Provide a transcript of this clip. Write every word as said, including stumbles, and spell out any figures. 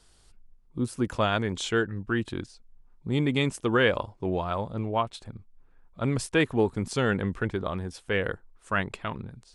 loosely clad in shirt and breeches, leaned against the rail the while and watched him, unmistakable concern imprinted on his fair, frank countenance.